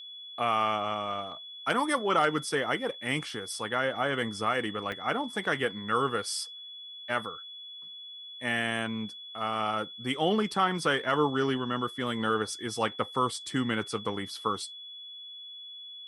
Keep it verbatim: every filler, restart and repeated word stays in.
uh, I don't get what I would say. I get anxious. Like I, I have anxiety, but like, I don't think I get nervous ever. And uh, the only times I ever really remember feeling nervous is like the first two minutes of the Leafs' first